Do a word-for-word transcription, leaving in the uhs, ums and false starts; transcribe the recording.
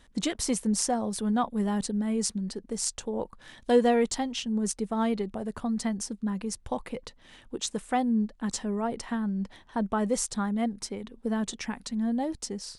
The gypsies themselves were not without amazement at this talk, though their attention was divided by the contents of Maggie's pocket, which the friend at her right hand had by this time emptied without attracting her notice.